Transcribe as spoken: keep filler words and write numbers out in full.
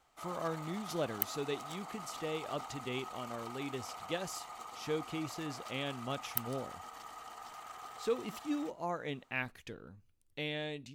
for our newsletter so that you can stay up to date on our latest guests, showcases, and much more. So if you are an actor and